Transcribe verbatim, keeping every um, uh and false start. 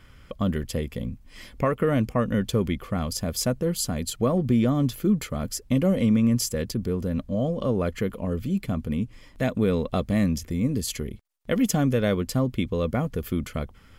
undertaking. Parker and partner Toby Kraus have set their sights well beyond food trucks and are aiming instead to build an all-electric R V company that will upend the industry. Every time that I would tell people about the food truck,